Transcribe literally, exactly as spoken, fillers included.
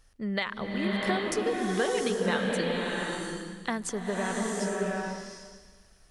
Now we've come to the Burning Mountain, answered the rabbit.